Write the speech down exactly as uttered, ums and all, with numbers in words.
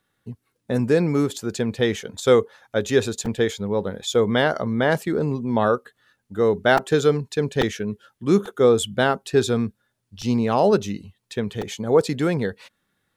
and then moves to the temptation. So uh, Jesus' temptation in the wilderness. So Ma- uh, Matthew and Mark go baptism, temptation. Luke goes baptism, genealogy, temptation. Now, what's he doing here?